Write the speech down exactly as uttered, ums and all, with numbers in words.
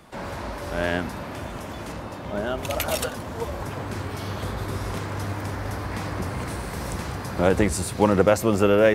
Um, I am gonna have it. I think it's one of the best ones of the day.